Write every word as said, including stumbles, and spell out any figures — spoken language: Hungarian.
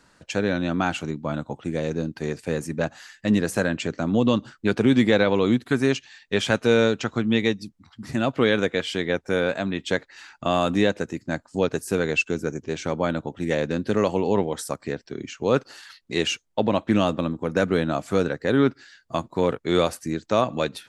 cserélni, a második Bajnokok Ligája döntőjét fejezi be ennyire szerencsétlen módon. Ugye ott a Rüdigerrel való ütközés, és hát csak hogy még egy apró érdekességet említsek, a The Athleticnek volt egy szöveges közvetítése a Bajnokok Ligája döntőről, ahol orvos szakértő is volt, és abban a pillanatban, amikor De Bruyne a földre került, akkor ő azt írta, vagy